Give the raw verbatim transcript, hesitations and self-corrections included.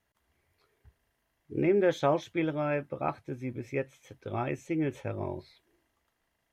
Neben der Schauspielerei brachte sie bis jetzt drei Singles heraus.